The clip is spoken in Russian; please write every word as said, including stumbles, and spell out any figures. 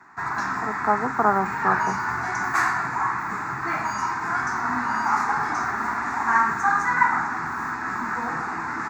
Расскажи про расчеты.